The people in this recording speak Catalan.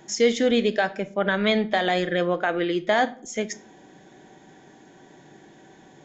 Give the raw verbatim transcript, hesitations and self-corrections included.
l'acció jurídica que fonamenta la irrevocabilitat s'extingeix.